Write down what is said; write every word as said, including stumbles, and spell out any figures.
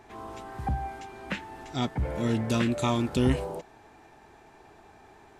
up or down counter.